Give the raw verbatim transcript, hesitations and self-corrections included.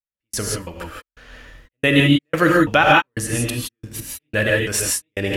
piece of rope. Then you never go backwards into the thing that is standing